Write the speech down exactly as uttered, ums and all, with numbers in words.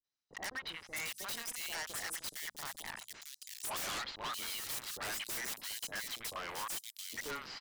Every Tuesday, make sure to subscribe to Every Tuesday podcast. On our smart listeners, scratch, and sweet by one, because